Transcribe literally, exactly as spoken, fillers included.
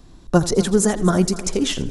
But it was at my dictation